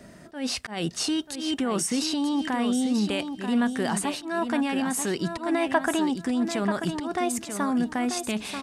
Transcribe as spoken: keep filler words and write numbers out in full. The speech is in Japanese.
医師会地域医療推進委員会委員で練馬区旭ヶ丘にあります伊藤内科クリニック院長の伊藤大輔さんを迎えして